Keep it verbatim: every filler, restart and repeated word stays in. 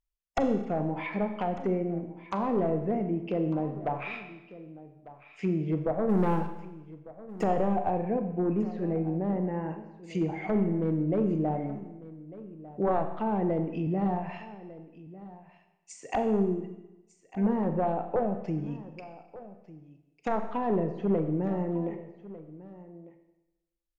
ألف محرقة على ذلك المذبح في جبعون. تراءى الرب لسليمان في حلم ليلا، وقال الإله: اسأل ماذا أعطيك. فقال سليمان: